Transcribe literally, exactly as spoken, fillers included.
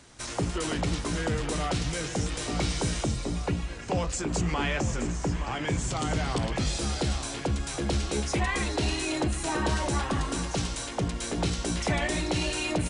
Really compare what I've missed. Thoughts into my essence. I'm inside out. You turn me inside out. Turn me inside out.